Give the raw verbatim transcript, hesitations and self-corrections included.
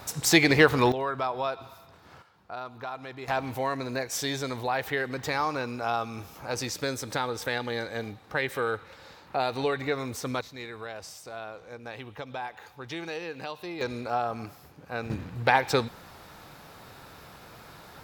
seeking to hear from the Lord about what um, God may be having for him in the next season of life here at Midtown, and um, as he spends some time with his family, and, and pray for uh, the Lord to give him some much-needed rest, uh, and that he would come back rejuvenated and healthy, and um, and back to